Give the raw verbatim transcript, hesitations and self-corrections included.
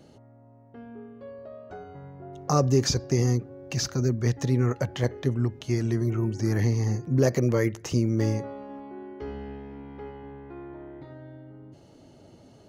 आप देख सकते हैं किस कदर बेहतरीन और अट्रैक्टिव लुक ये लिविंग रूम्स दे रहे हैं ब्लैक एंड वाइट थीम में।